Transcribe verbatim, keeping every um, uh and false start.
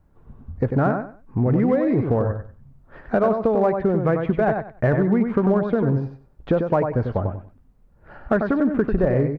If not, what are you waiting for? I'd also like to invite you back every week for more sermons just like this one. Our sermon for today